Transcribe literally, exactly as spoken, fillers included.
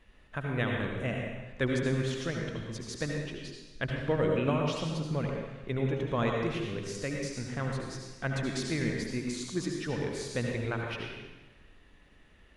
Having now no heir, there was no restraint on his expenditures, and he borrowed large sums of money in order to buy additional estates and houses, and to experience the exquisite joy of spending lavishly.